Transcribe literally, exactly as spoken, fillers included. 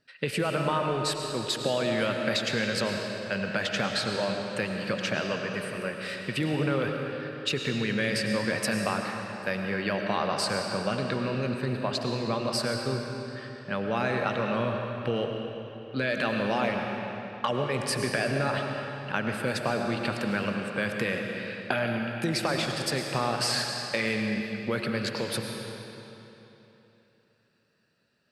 If you had a man who'd, who'd spoil you, you had best trainers on and the best tracksuit on, then you got to treat it a little bit differently. If you were going to chip in with your mates and go get a ten bag, then you're, you're part of that circle. I didn't do none of them things, but I still hung around that circle. You know why? I don't know. But later down the line, I wanted to be better than that. I had my first fight week after my eleventh birthday, and these fights used to take part in working men's clubs.